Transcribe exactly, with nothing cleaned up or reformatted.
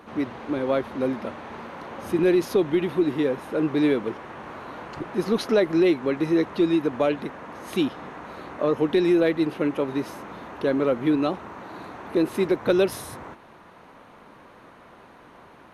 with my wife Lalita. Scenery is so beautiful here, it's unbelievable. This looks like lake, but this is actually the Baltic Sea. Our hotel is right in front of this camera view now. You can see the colors